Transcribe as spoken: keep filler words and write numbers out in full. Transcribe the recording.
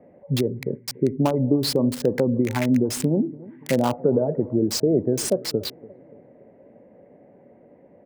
Yes, yes. It might do some setup behind the scene, and after that, it will say it is successful.